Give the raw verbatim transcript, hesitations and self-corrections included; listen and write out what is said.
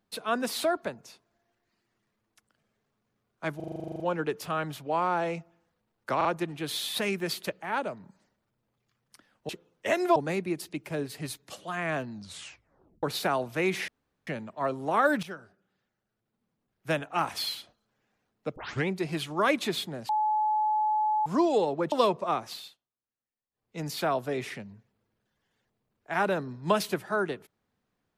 on the serpent. I've wondered at times why God didn't just say this to Adam. Well, maybe it's because his plans for salvation are larger than us. The claim to his righteousness, rule which envelop us in salvation. Adam must have heard it